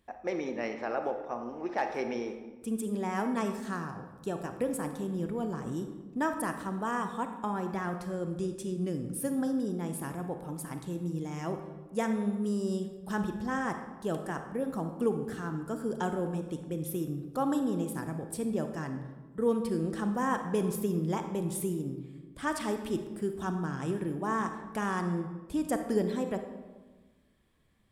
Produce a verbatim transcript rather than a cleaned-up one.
ไม่มีในสารระบบของวิชาเคมีจริงๆแล้วในข่าวเกี่ยวกับเรื่องสารเคมีรั่วไหลนอกจากคำว่า hot oil down term ดี ที หนึ่ง ซึ่งไม่มีในสารระบบของสารเคมีแล้วยังมีความผิดพลาดเกี่ยวกับเรื่องของกลุ่มคำก็คือ aromatic benzene ก็ไม่มีในสารระบบเช่นเดียวกันรวมถึงคำว่าเบนซินและเบนซีนถ้าใช้ผิดคือความหมายหรือว่าการที่จะเตือนให้ประ